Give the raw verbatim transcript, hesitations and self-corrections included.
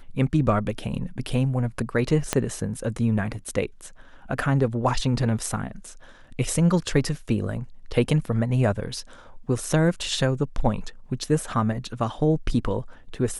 M P Barbicane became one of the greatest citizens of the United States, a kind of Washington of science. A single trait of feeling, taken from many others, will serve to show the point which this homage of a whole people to a